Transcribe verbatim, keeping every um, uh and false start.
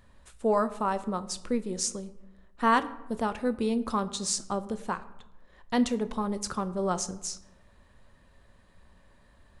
four or five months previously, had, without her being conscious of the fact, entered upon its convalescence.